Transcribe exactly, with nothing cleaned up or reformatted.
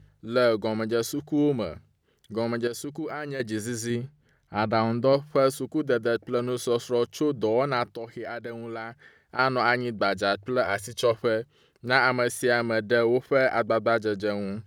Le gɔmedzesukuluwo me, gɔmedzesuku anye dzizizi, aɖaŋudɔ ƒe sukudede kple nusɔsrɔ̃ tso dɔwɔna tɔxɛ aɖe ŋu la anɔ anyi gbadza kple asitsɔƒe na ame sia ame ɖe woƒe agbagba dzedze ŋu.